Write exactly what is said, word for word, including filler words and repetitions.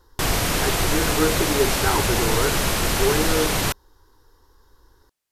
at the University of Salvador, where